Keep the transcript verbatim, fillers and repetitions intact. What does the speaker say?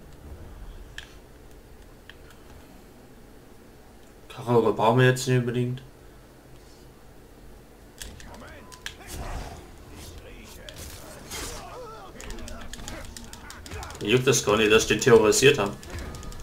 Karaoke brauchen wir jetzt nicht unbedingt. Juckt das gar nicht, dass ich den terrorisiert habe.